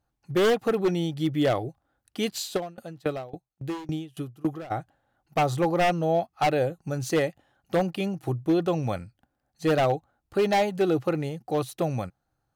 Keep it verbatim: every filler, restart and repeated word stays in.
बे फोरबोनि गिबियाव किड्स ज'न ओनसोलाव दैनि जुद्रुग्रा बाज्ल'ग्रा न' आरो मोनसे डंकिंग बुथबो दंमोन, जेराव फैनाय दोलोफोरनि क'च दंमोन।